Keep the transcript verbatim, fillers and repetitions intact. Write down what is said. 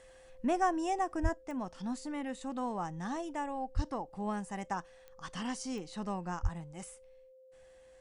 目が見えなくなっても楽しめる書道はないだろうかと考案された新しい書道があるんです。